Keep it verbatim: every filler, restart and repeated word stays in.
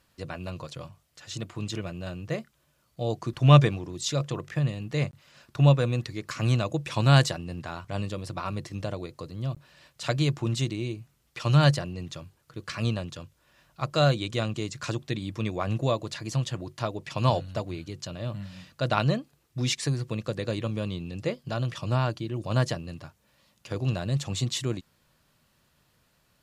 이제 만난 거죠. 자신의 본질을 만나는데 어, 그 도마뱀으로 시각적으로 표현했는데 도마뱀은 되게 강인하고 변화하지 않는다라는 점에서 마음에 든다라고 했거든요. 자기의 본질이 변화하지 않는 점 그리고 강인한 점. 아까 얘기한 게 이제 가족들이 이분이 완고하고 자기 성찰 못하고 변화 없다고 음. 얘기했잖아요. 음. 그러니까 나는 무의식 속에서 보니까 내가 이런 면이 있는데 나는 변화하기를 원하지 않는다. 결국 나는 정신치료를